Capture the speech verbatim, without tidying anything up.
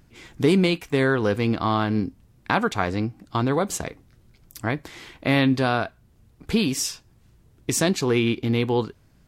They make their living on advertising on their website, right? And uh, Peace essentially enabled